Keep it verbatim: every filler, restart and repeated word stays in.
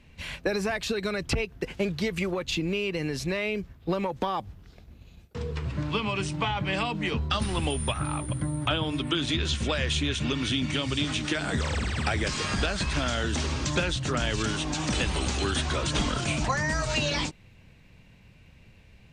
that is actually going to take and give you what you need, and his name, Limo Bob. Limo, this is Bob. May I help you? I'm Limo Bob. I own the busiest, flashiest limousine company in Chicago. I got the best cars, the best drivers, and the worst customers. Where are we at?